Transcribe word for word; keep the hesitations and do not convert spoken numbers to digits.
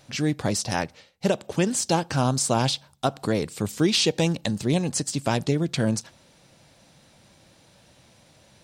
luxury price tag. Hit up quince.com slash upgrade for free shipping and three sixty-five day returns.